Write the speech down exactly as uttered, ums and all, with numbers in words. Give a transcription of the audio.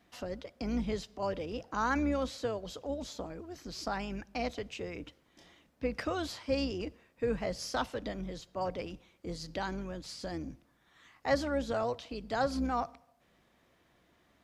in his body, arm yourselves also with the same attitude, because he who has suffered in his body is done with sin. As a result, he does not